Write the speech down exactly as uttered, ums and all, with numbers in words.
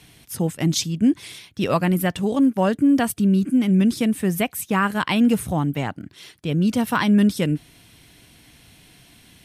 Hof entschieden. Die Organisatoren wollten, dass die Mieten in München für sechs Jahre eingefroren werden. Der Mieterverein München